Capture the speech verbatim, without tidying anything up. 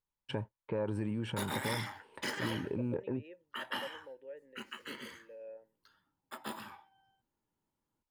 كريزوليوشن، انت فاهم. ال ال فكرني ال بإيه، بيفكرني بموضوع إن ال ال